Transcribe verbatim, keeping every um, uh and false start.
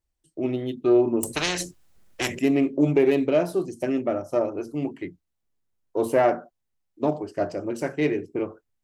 un niñito de unos tres, eh, tienen un bebé en brazos y están embarazadas. Es como que, o sea, no, pues cacha, no exageres, pero